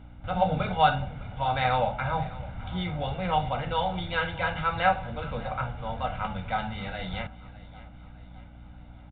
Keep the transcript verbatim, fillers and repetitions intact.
แล้วพอผมไม่ผ่อนพ่อแม่เขาบอกอ้าวพี่หวงไม่ยอมผ่อนให้น้องมีงานมีการทำแล้วผมก็เลยสนใจอ้าวน้องก็ทำเหมือนกันนี่อะไรอย่างเงี้ย